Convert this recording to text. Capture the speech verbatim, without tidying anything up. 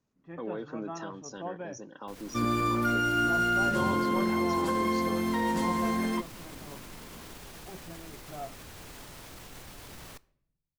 Away from the town center is an Aldi supermarket, Noah's Warehouse hardware store.